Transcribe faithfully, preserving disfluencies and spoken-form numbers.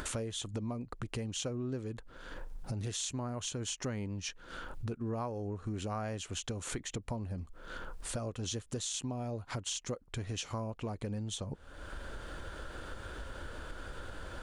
The face of the monk became so livid, and his smile so strange, that Raoul, whose eyes were still fixed upon him, felt as if this smile had struck to his heart like an insult.